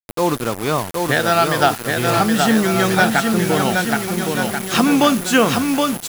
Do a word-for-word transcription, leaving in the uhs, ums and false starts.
떠오르더라고요. 대단합니다. 대단합니다. 삼십육 년간 같은 번호, 같은 번호. 한 번쯤, 한 번쯤.